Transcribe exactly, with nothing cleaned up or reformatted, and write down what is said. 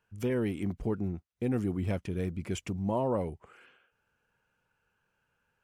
very important interview we have today, because tomorrow